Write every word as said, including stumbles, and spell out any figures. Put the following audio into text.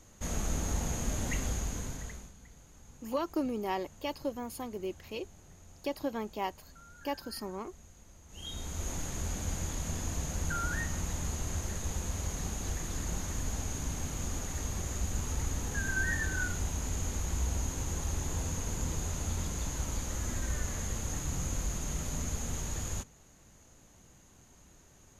Voie communale quatre-vingt-cinq des Prés, quatre-vingt-quatre, quatre cent vingt.